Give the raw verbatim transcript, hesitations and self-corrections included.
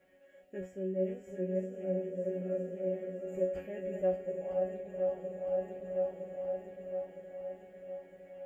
Le soleil se lève, c'est très bizarre pour moi.